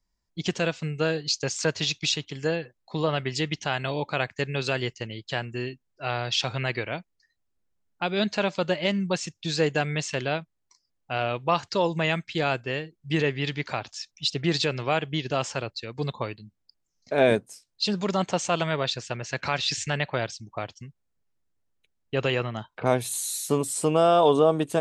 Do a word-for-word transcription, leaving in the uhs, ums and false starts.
İki tarafında işte stratejik bir şekilde kullanabileceği bir tane o karakterin özel yeteneği kendi e, şahına göre. Abi ön tarafa da en basit düzeyden mesela e, bahtı olmayan piyade birebir bir kart. İşte bir canı var, bir de hasar atıyor. Bunu koydun. Evet. Şimdi buradan tasarlamaya başlasa mesela karşısına ne koyarsın bu kartın? Ya da yanına. Karşısına o zaman bir